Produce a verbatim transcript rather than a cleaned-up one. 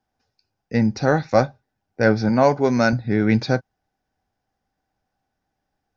In Tarifa, there was an old woman who interpreted